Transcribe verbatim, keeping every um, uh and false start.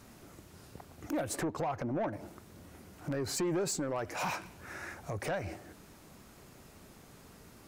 Yeah, it's two o'clock in the morning. And they see this and they're like, ah, okay.